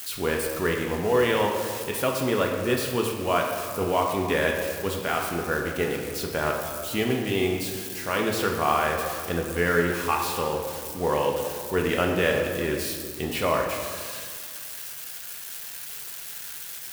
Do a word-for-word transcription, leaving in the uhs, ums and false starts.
with Grady Memorial. It felt to me like this was what The Walking Dead was about from the very beginning. It's about human beings trying to survive in a very hostile world where the undead is in charge.